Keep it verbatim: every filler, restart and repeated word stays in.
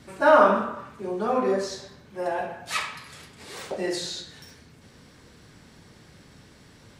thumb, you'll notice that this